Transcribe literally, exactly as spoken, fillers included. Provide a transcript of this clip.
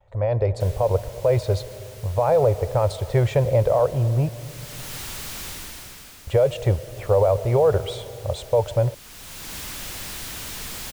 Mandates in public places violate the Constitution and are illegal. Judge to throw out the orders. A spokesman